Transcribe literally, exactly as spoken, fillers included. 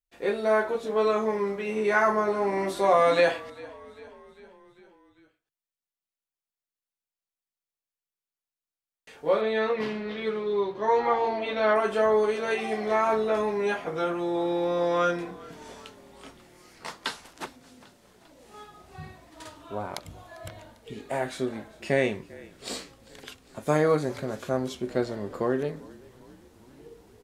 إلا كتب لهم به عمل صالح. ولينذروا قومهم إذا رجعوا إليهم لعلهم يحذرون. Wow, he actually came. I thought he wasn't gonna come just because I'm recording.